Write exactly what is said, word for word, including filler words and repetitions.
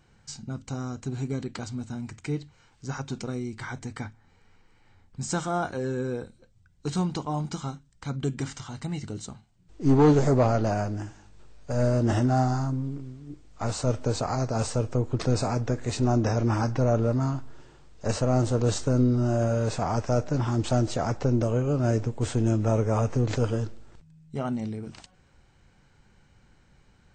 نبتا تبهجا دقاس مثلا كتكيد زحتو تراي كحتكا نسخا اتهم تقاومتخا كاب دقفتخا كم يتقلصون يبوزح بحالا أنا نحنا عشرة ساعات عشرة وكل ساعات دقيسنا ندهرنا حدر لنا عشرين ثلاثين ساعات خمسين ساعات دقيقة نايدو كسونيون درجات والتخيل يعني اللي بل